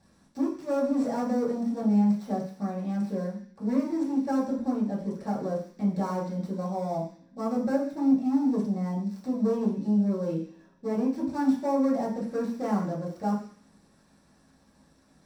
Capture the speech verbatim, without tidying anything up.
Luke drove his elbow into the man's chest for an answer, grinned as he felt the point of his cutlass, and dived into the hall, while the boatswain and his men stood waiting eagerly, ready to plunge forward at the first sound of a scuffle.